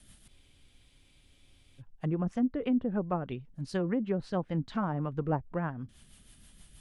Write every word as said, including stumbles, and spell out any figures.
And you must enter into her body, and so rid yourself in time of the Black Ram.